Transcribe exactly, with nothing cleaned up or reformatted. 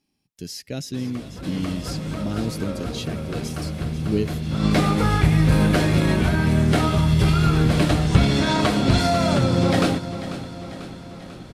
discussing these milestones and checklists with